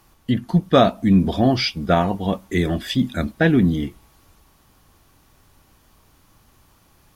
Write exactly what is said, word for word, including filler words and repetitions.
Il coupa une branche d'arbre et en fit un palonnier.